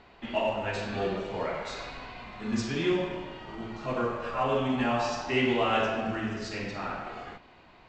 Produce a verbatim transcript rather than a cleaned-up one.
of a nice mobile thorax. In this video, we'll cover how do we now stabilize and breathe at the same time.